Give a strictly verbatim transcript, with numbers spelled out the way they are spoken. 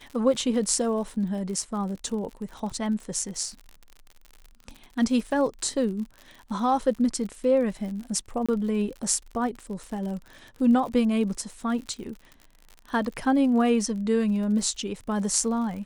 of which he had so often heard his father talk with hot emphasis. And he felt, too, a half-admitted fear of him as probably a spiteful fellow who, not being able to fight you, had cunning ways of doing you a mischief by the sly,